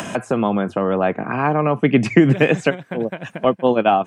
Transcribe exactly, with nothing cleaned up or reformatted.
had some moments where we're like, I don't know if we could do this or pull, or pull it off.